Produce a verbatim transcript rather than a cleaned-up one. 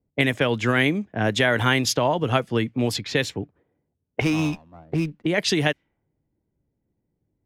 N F L dream, uh, Jared Haynes style, but hopefully more successful. He oh, he he actually had